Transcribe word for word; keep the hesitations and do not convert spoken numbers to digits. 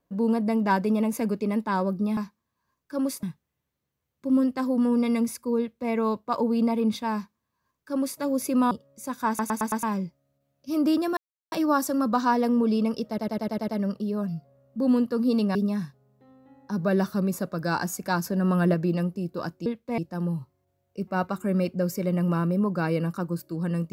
Bungad ng daddy niya nang sagutin ang tawag niya. Kamusta? Pumunta ho muna ng school pero pauwi na rin siya. Kamusta ho si Mami sa kasal? Hindi niya maiwasang mabahalang muli ng itatanong iyon. Bumuntong hininga niya. Abala kami sa pag-aasikaso ng mga labi ng tito at tita mo. Ipapakremate daw sila ng mami mo gaya ng kagustuhan ng